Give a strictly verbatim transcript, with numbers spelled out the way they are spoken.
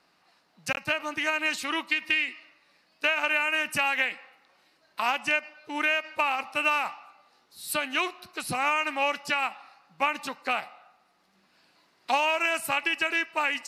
जथेबंदियां ने शुरू की ते हरियाणे च आ गए। अज पूरे भारत का संयुक्त किसान मोर्चा बन चुका है और साडी जड़ी भाई